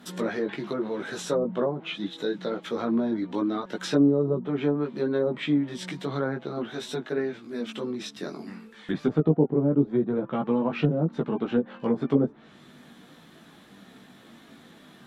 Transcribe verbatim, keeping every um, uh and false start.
z Prahy jakýkoliv orchestr, ale proč? Když tady ta filharmonie je výborná, tak jsem měl za to, že je nejlepší, vždycky to hraje ten orchestr, který je v tom místě. No. Když jste se to poprvé dozvěděl, jaká byla vaše reakce, protože ono se to ne...